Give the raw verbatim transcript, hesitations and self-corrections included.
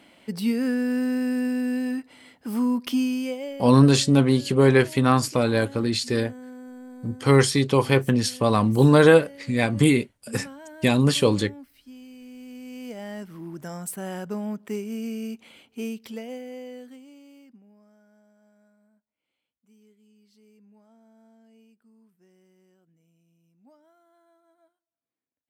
Onun dışında bir iki böyle finansla alakalı işte Pursuit of Happiness falan. Bunları yani bir yanlış olacak.